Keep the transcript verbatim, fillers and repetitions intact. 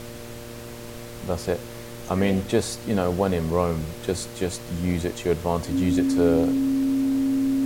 That's it. I mean, just, you know, when in Rome, just just use it to your advantage. Use it to